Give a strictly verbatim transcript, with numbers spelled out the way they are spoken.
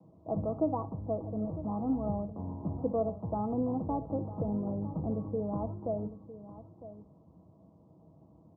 a book of Acts church in this modern world, to build a strong and unified church family, and to see life saved